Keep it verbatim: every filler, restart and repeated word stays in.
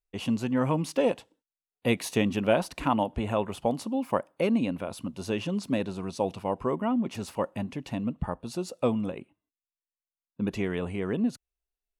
in your home state. Exchange Invest cannot be held responsible for any investment decisions made as a result of our programme, which is for entertainment purposes only. The material herein is